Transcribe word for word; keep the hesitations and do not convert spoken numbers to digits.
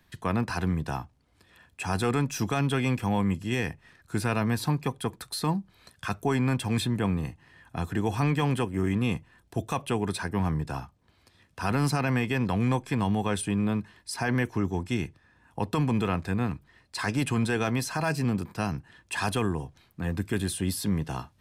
과는 다릅니다. 좌절은 주관적인 경험이기에 그 사람의 성격적 특성, 갖고 있는 정신병리, 아, 그리고 환경적 요인이 복합적으로 작용합니다. 다른 사람에겐 넉넉히 넘어갈 수 있는 삶의 굴곡이 어떤 분들한테는 자기 존재감이 사라지는 듯한 좌절로 네, 느껴질 수 있습니다.